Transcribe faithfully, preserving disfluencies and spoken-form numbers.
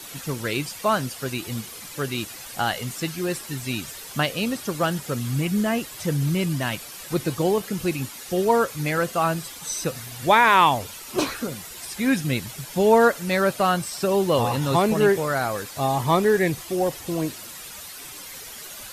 to raise funds for the in, for the uh, insidious disease. My aim is to run from midnight to midnight with the goal of completing four marathons. So- wow. Excuse me. Four marathons solo in those twenty-four hours. one hundred four point